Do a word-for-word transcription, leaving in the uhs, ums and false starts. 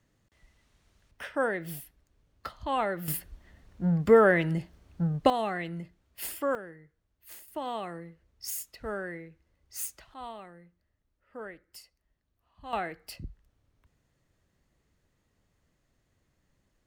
Curve, carve, burn, barn, fur, far, stir, star, hurt, heart.